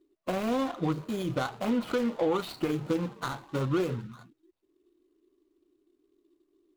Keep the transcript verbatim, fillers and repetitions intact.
Air was either entering or escaping at the rim.